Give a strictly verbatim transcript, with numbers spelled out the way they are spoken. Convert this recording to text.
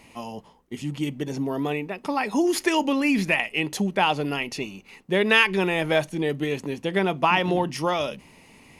oh, if you give business more money, that, like, who still believes that in two thousand nineteen? They're not going to invest in their business. They're going to buy more drug.